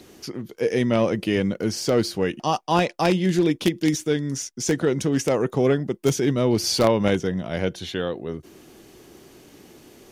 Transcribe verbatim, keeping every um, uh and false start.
email again is so sweet. I, I, I usually keep these things secret until we start recording, but this email was so amazing I had to share it with